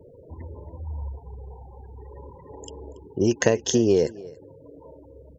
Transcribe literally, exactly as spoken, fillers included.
И какие?